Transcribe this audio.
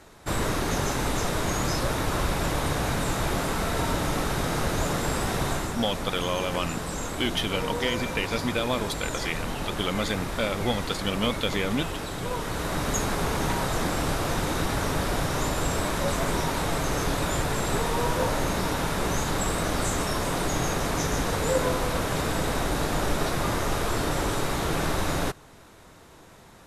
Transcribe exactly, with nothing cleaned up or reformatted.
moottorilla olevan yksilön. Okei, sitten ei saisi mitään varusteita siihen, mutta kyllä mä sen äh, huomattavasti mieluummin ottaisin. Ja nyt